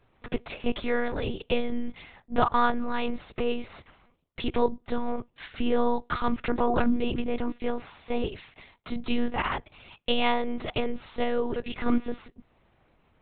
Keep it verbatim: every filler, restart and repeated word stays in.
particularly in the online space, people don't feel comfortable, or maybe they don't feel safe to do that. And and so it becomes this